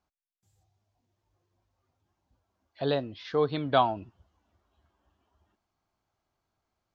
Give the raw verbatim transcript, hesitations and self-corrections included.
Ellen, show him down.